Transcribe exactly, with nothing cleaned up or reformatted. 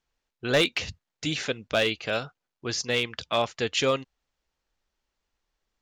Lake Diefenbaker was named after John